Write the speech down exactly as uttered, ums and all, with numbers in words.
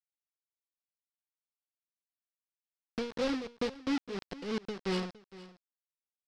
Программа